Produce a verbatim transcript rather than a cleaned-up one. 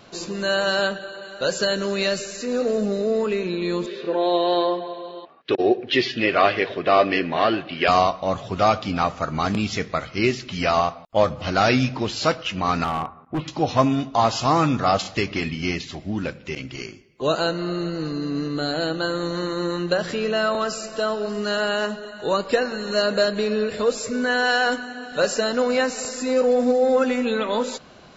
तो जिसने राह खुदा में माल दिया और खुदा की नाफरमानी से परहेज किया और भलाई को सच माना, उसको हम आसान रास्ते के लिए सहूलत देंगे। वअम्मा मन बखिल वस्तगना वकज़्ज़ब बिलहुस्ना फसनुयस्सिरुहु लिलउस्रा।